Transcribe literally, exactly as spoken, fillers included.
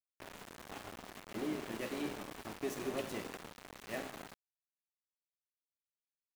Ini terjadi hampir selalu baca, ya.